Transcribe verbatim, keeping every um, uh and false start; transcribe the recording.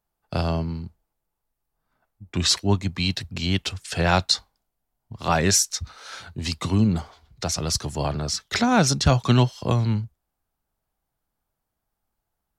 ähm, durchs Ruhrgebiet geht, fährt, reist, wie grün das alles geworden ist. Klar, es sind ja auch genug ähm,